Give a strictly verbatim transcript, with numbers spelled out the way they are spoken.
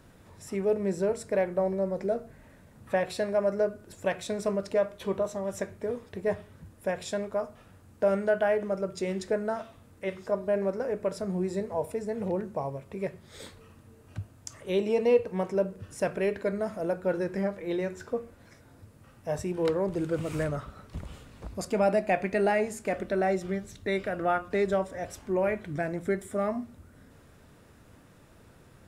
Sewer measures, crackdown का मतलब, faction का मतलब फ्रैक्शन समझ के आप छोटा समझ सकते हो, ठीक है, फैक्शन का। टर्न द टाइड मतलब चेंज करना, इनकम्पेटेंट मतलब a person who is in office and hold power, ठीक है। एलियनेट मतलब सेपरेट करना, अलग कर देते हैं आप एलियंस को, ऐसे ही बोल रहा हूँ, दिल पे मत लेना। उसके बाद है capitalise, capitalise means take advantage of, exploit, benefit from,